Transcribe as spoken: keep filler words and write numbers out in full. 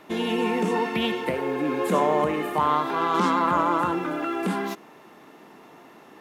要必定再返。